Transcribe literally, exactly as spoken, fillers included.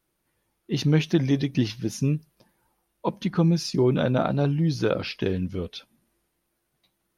Ich möchte lediglich wissen, ob die Kommission eine Analyse erstellen wird.